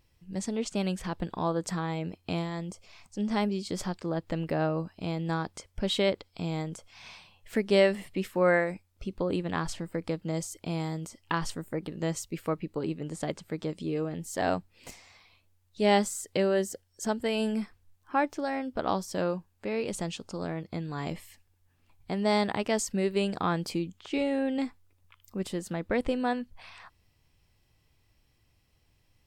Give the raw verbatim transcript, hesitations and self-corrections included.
Misunderstandings happen all the time, and sometimes you just have to let them go and not push it, and forgive before people even ask for forgiveness, and ask for forgiveness before people even decide to forgive you. And so, yes, it was something hard to learn, but also very essential to learn in life. And then I guess moving on to June, which is my birthday month.